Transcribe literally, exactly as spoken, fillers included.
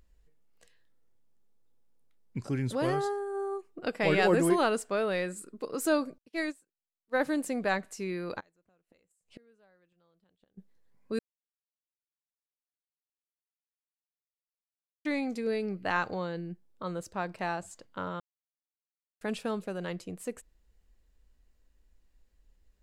Including spoilers? Well, okay, or, yeah, or there's we... a lot of spoilers. So here's referencing back to Eyes Without a Face. Here was our original intention. We were doing that one on this podcast. Um, French film for the nineteen sixties.